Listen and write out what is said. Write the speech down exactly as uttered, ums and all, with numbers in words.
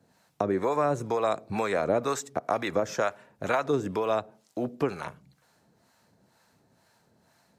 aby vo vás bola moja radosť a aby vaša radosť bola úplná.